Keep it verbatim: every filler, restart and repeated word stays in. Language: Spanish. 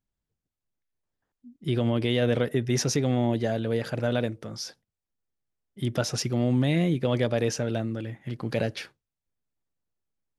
Y como que ella de re- dice así como, ya, le voy a dejar de hablar entonces. Y pasa así como un mes y como que aparece hablándole el cucaracho.